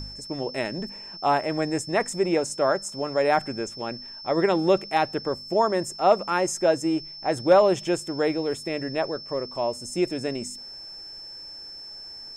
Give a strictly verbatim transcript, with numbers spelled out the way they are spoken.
this one will end. Uh, and when this next video starts, the one right after this one, uh, we're going to look at the performance of iSCSI as well as just the regular standard network protocols to see if there's any